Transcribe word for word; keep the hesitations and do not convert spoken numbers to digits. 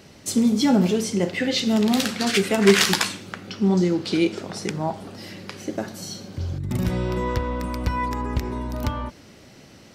Ce midi, on a mangé aussi de la purée chez maman, donc là, je vais faire des frites. Tout le monde est ok, forcément. C'est parti.